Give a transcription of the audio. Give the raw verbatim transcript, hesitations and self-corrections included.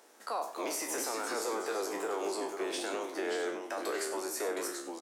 Ko. My síce sa nachádzame teraz v Gitarovom múzeu v Piešťanoch, kde táto expozícia